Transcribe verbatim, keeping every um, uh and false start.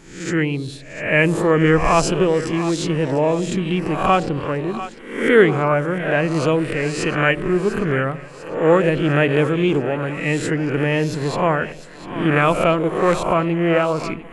dreams, and for a mere possibility which he had long too deeply contemplated, fearing, however, that in his own case it might prove a chimera, or that he might never meet a woman answering the demands of his heart, he now found a corresponding reality.